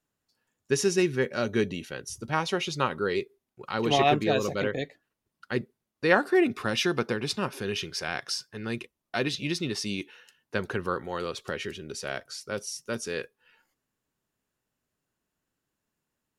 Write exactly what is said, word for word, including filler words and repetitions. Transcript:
This is a, a good defense. The pass rush is not great. I wish it could be a little better. Pick. I they are creating pressure, but they're just not finishing sacks. And like I just you just need to see them convert more of those pressures into sacks. That's that's it.